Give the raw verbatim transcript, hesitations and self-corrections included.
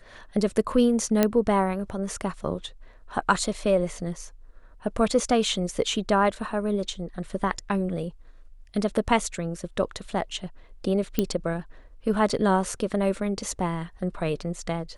and of the Queen's noble bearing upon the scaffold, her utter fearlessness, her protestations that she died for her religion and for that only, and of the pesterings of Doctor Fletcher, Dean of Peterborough, who had at last given over in despair and prayed instead.